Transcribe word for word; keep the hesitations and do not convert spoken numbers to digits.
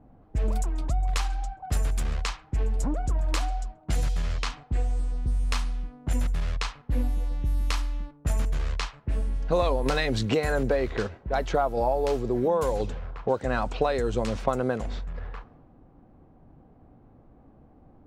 Hello, my name's Gannon Baker. I travel all over the world working out players on their fundamentals.